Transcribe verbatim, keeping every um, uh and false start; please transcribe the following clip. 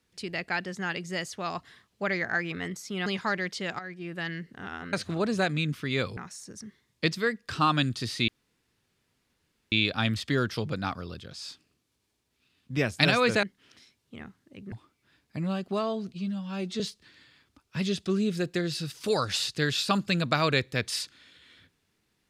to that God does not exist. Well, what are your arguments? You know, it's harder to argue than... Um, Ask, what does that mean for you? Gnosticism. It's very common to see I'm spiritual but not religious. Yes. And I always the, have... You know, ignore. And you're like, well, you know, I just... I just believe that there's a force. There's something about it that's